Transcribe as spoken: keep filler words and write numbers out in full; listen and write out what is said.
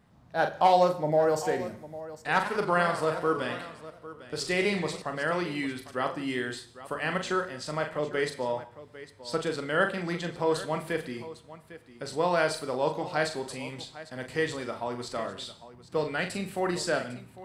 at Olive Memorial Stadium. After the Browns left Burbank, the stadium was primarily used throughout the years for amateur and semi-pro baseball, such as American Legion Post one fifty, as well as for the local high school teams and occasionally the Hollywood Stars. Built in nineteen forty-seven,